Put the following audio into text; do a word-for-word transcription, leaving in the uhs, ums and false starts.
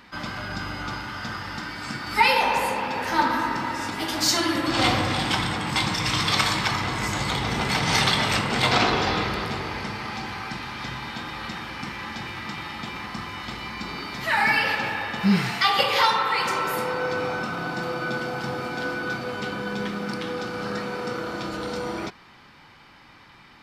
Kratos! Come, I can show you the way. I can help, Kratos!